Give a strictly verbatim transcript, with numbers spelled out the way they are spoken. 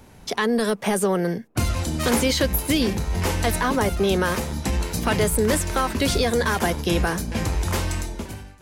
andere Personen. Und sie schützt Sie als Arbeitnehmer vor dessen Missbrauch durch Ihren Arbeitgeber.